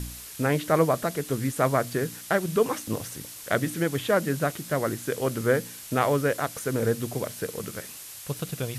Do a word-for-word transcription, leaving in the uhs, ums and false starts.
na instaloval takéto vysavače aj v domácnosti, aby sme všade zachytávali C O dva, naozaj ak chceme redukovať C O dva. V podstate ten